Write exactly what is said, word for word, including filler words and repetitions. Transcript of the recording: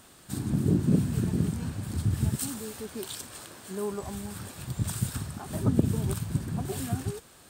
Lolo ang mga. Apa yang begitu? Apa yang